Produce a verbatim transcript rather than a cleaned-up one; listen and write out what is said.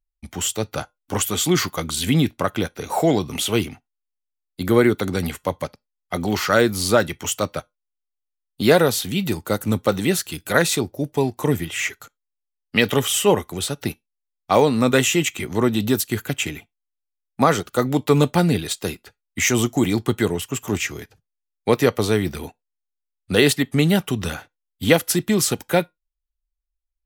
Пустота. Просто слышу, как звенит проклятое, холодом своим. И говорю тогда не впопад. Оглушает сзади пустота. Я раз видел, как на подвеске красил купол кровельщик. Метров сорок высоты. А он на дощечке, вроде детских качелей. Мажет, как будто на панели стоит. Еще закурил, папироску скручивает. Вот я позавидовал. Да если б меня туда, я вцепился б как...